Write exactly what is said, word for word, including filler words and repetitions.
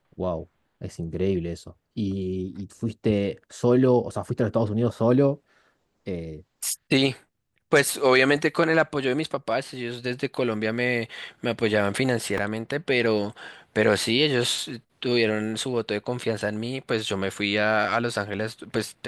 Wow, es increíble eso. ¿Y, y fuiste solo, o sea, fuiste a los Estados Unidos solo? Eh, Sí, pues obviamente con el apoyo de mis papás, ellos desde Colombia me, me apoyaban financieramente, pero, pero sí, ellos tuvieron su voto de confianza en mí, pues yo me fui a, a Los Ángeles, pues